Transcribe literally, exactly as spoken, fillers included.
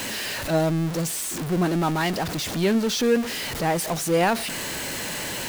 ähm, das, wo man immer meint, ach, die spielen so schön, da ist auch sehr viel